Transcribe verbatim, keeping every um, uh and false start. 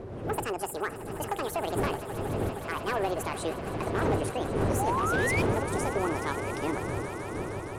Most of the time it's just you want. Just click on your server to get started. Alright, now we're ready to start shooting. At the bottom of your screen, you'll see a bunch of these screens. Just like the one on the top of your camera.